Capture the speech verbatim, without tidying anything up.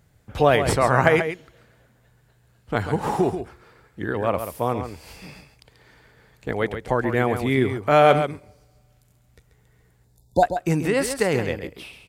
place, all right? Like, ooh, you're a lot of fun. Can't wait to party down with you. Um, but in this day and age,